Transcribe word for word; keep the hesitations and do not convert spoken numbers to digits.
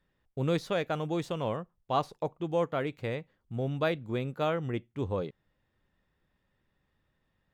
ঊনৈছশ একানব্বৈ চনৰ পাঁচ অক্টোবৰ তাৰিখে মুম্বাইত গোৱেঙ্কাৰ মৃত্যু হয়।